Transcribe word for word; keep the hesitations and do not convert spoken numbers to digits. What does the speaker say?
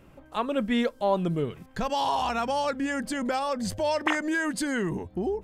I'm gonna be on the moon. Come on, I'm on Mewtwo Mountain. Spawn me a Mewtwo. Ooh.